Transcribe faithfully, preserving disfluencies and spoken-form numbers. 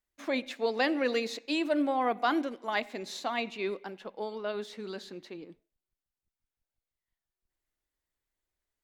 preach will then release even more abundant life inside you and to all those who listen to you.